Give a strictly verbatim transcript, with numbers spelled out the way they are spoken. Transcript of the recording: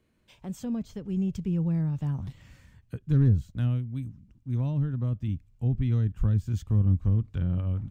And so much that we need to be aware of, Alan. Uh, there is. Now, we, we've all heard about the opioid crisis, quote unquote. Uh,